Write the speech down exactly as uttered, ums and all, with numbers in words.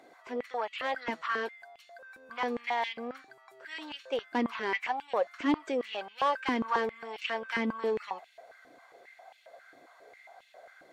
ทั้งตัวท่านและพรรคดังนั้นเพื่อยุติปัญหาทั้งหมดท่านจึงเห็นว่าการวางมือทางการเมืองของ